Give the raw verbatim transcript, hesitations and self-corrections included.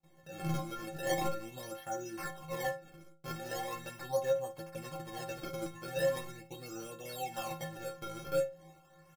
المنظومة والحل اهو. المنظومة بيظهر تقنية الرياضة بما إن يكون الرياضة ومعرفة